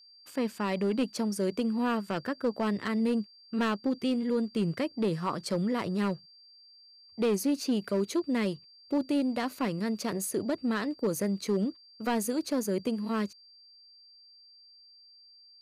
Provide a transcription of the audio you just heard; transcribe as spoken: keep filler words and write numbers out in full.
phe phái đối địch trong giới tinh hoa và các cơ quan an ninh, mà Putin luôn tìm cách để họ chống lại nhau. Để duy trì cấu trúc này, Putin đã phải ngăn chặn sự bất mãn của dân chúng và giữ cho giới tinh hoa